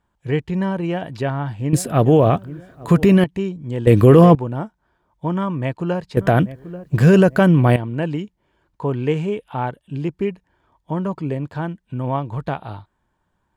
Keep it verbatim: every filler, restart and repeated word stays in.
ᱨᱮᱴᱤᱱᱟ ᱨᱮᱭᱟᱜ ᱡᱟᱦᱟᱸ ᱦᱤᱸᱥ ᱟᱵᱚᱣᱟᱜ ᱠᱷᱩᱸᱴᱤᱱᱟᱹᱴᱤ ᱧᱮᱞᱮ ᱜᱚᱲᱚ ᱟᱵᱚᱱᱟ, ᱚᱱᱟ ᱢᱮᱠᱩᱞᱟᱨ ᱪᱮᱛᱟᱱ ᱜᱷᱟᱹᱞ ᱟᱠᱟᱱ ᱢᱟᱭᱟᱢ ᱱᱟᱹᱞᱤ ᱠᱚ ᱞᱮᱦᱮ ᱟᱨ ᱞᱤᱯᱤᱰ ᱚᱰᱳᱠ ᱞᱮᱱᱠᱷᱟᱱ ᱱᱚᱣᱟ ᱜᱷᱚᱴᱟᱜᱼᱟ ᱾